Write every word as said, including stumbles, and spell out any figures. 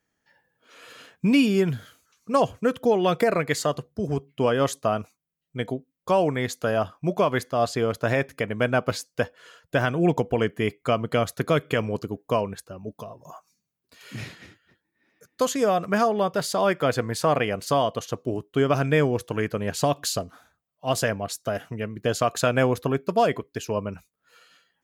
Niin, no nyt kun ollaan kerrankin saatu puhuttua jostain niin kuin kauniista ja mukavista asioista hetken, niin mennäänpä sitten tähän ulkopolitiikkaan, mikä on sitten kaikkea muuta kuin kaunista ja mukavaa. Tosiaan, mehän ollaan tässä aikaisemmin sarjan saatossa puhuttu jo vähän Neuvostoliiton ja Saksan asemasta ja miten Saksa ja Neuvostoliitto vaikutti Suomen